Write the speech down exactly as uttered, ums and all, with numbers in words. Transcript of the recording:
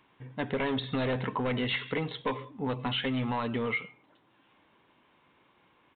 опираемся на ряд руководящих принципов в отношении молодежи.